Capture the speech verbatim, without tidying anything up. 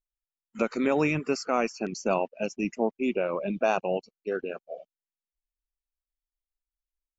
The Chameleon disguised himself as the Torpedo and battled Daredevil.